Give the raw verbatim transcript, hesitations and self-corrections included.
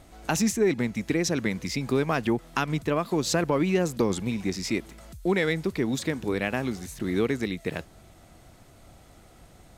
Asiste del veintitrés al veinticinco de mayo a Mi Trabajo Salva Vidas dos mil diecisiete, un evento que busca empoderar a los distribuidores de literatura